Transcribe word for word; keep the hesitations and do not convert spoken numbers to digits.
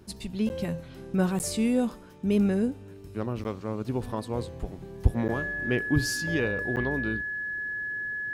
Ce public me rassure, m'émeut. Évidemment, je vais voter pour Françoise pour, pour moi, mais aussi euh, au nom de